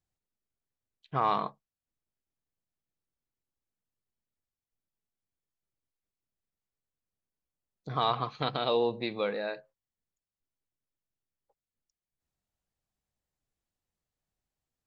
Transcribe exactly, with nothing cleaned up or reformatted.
हाँ। हाँ हाँ हाँ, वो भी बढ़िया है।